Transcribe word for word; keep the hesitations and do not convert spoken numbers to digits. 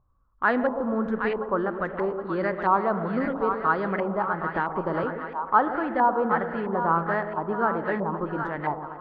ஐம்பத்து மூன்று பேர் கொல்லப்பட்டு ஏறத்தாழ முன்னூறு பேர் காயமடைந்த அந்த தாக்குதலை அல் கொய்தாவே நடத்தியுள்ளதாக அதிகாரிகள் நம்புகின்றனர்.